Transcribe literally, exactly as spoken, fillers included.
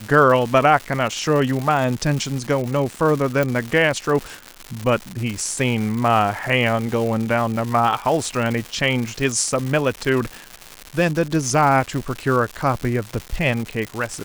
girl, but I can assure you my intentions go no further than the gastro. But he seen my hand going down to my holster, and he changed his similitude. Then the desire to procure a copy of the pancake recipe